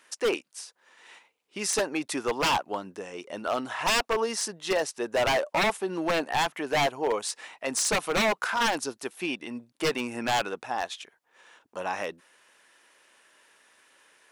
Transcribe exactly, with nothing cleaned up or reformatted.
States. He sent me to the lot one day and unhappily suggested that I often went after that horse and suffered all kinds of defeat in getting him out of the pasture. But I had